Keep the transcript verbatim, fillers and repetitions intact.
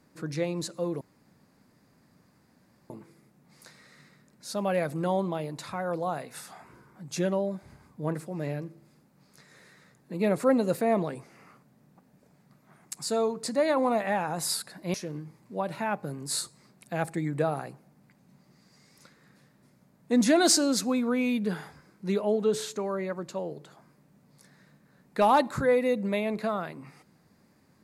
for James Odom. Somebody I've known my entire life. A gentle, wonderful man. And again, a friend of the family. So today I want to ask what happens after you die. In Genesis, we read the oldest story ever told. God created mankind.